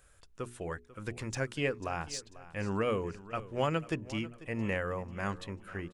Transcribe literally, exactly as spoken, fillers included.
the fork of the Kentucky at last, and rode up one of the deep and narrow mountain creeks.